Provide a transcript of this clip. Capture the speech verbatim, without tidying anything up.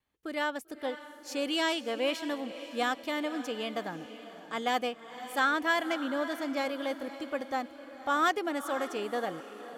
പുരാവസ്തുക്കൾ ശരിയായി ഗവേഷണവും വ്യാഖ്യാനവും ചെയ്യേണ്ടതാണ്, അല്ലാതെ സാധാരണ വിനോദസഞ്ചാരികളെ തൃപ്തിപ്പെടുത്താൻ പാതിമനസ്സോടെ ചെയ്തതല്ല.